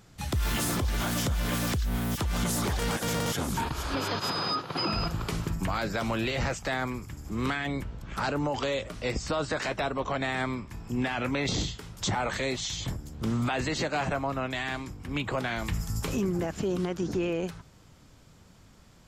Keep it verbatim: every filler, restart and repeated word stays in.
معظم الله هستم. من هر موقع احساس خطر بکنم نرمش، چرخش، وزش قهرمانانم میکنم. این دفعه نه دیگه.